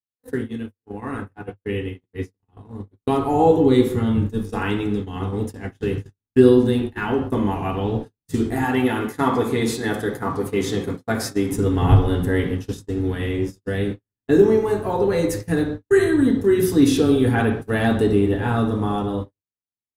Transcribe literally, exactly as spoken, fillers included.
for Unit four on how to create a base model. We've gone all the way from designing the model to actually building out the model to adding on complication after complication and complexity to the model in very interesting ways, right? And then we went all the way to kind of very briefly showing you how to grab the data out of the model,